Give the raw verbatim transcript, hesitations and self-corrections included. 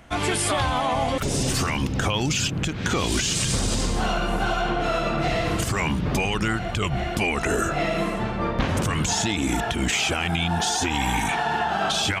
From coast to coast, from border to border, from sea to shining sea.